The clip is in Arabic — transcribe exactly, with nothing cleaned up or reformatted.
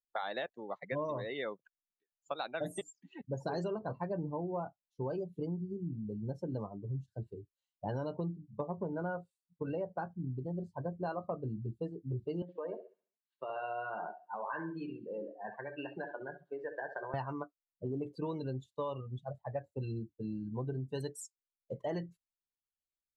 انفعالات وحاجات اه كيميائيه وبتاع. صلي على النبي. بس بس عايز اقول لك على حاجه، ان هو شويه فريندلي للناس اللي ما عندهمش خلفيه. يعني انا كنت بحكم ان انا في الكليه بتاعتي بندرس حاجات ليها علاقه بال- بالفيزياء بالفيزياء شويه. ف او عندي ال- ال- الحاجات اللي احنا خدناها في الفيزياء بتاعت ثانويه عامه، الالكترون، الانشطار، مش عارف حاجات في ال في المودرن فيزيكس اتقالت